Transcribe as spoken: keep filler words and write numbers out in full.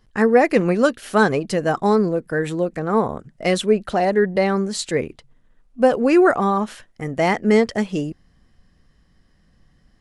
I reckon we looked funny to the onlookers looking on as we clattered down the street. But we were off, and that meant a heap.